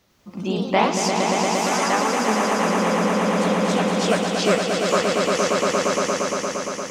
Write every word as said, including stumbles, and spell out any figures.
The best